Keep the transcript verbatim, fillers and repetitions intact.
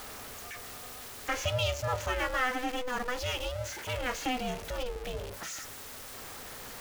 Asimismo fue la madre de Norma Jennings en la serie Twin Peaks.